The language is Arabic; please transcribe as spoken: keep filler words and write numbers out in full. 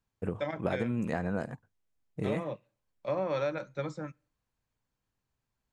حلو سمك. بعدين يعني انا. ايه. اه اه لا لا، انت مثلا